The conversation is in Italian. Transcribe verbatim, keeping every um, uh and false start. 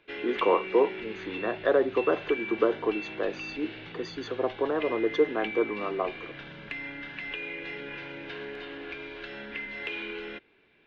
Il corpo, infine, era ricoperto di tubercoli spessi che si sovrapponevano leggermente l'uno all'altro.